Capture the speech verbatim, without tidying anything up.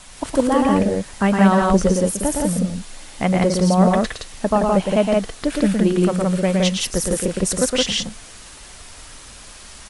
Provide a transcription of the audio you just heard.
Of the latter, I now possess a specimen, and it is marked about the head differently from French specific description.